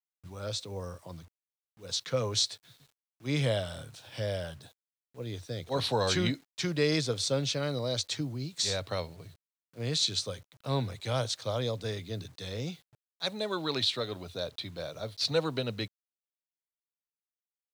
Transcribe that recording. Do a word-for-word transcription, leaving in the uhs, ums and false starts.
West or on the West Coast, we have had, what do you think? Or for our two, two days of sunshine in the last two weeks? Yeah, probably. I mean, it's just like, oh my God, it's cloudy all day again today. I've never really struggled with that too bad. I've, it's never been a big